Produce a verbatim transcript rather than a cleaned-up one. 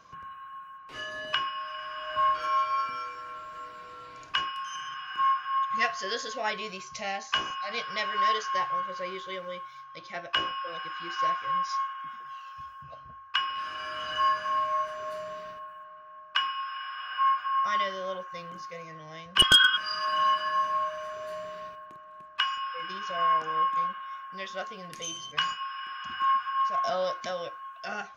Yep, so this is why I do these tests. I didn't never notice that one because I usually only like have it on for like a few seconds. I know the little thing's getting annoying. Okay, these are all working. And there's nothing in the basement. So, oh, oh, uh.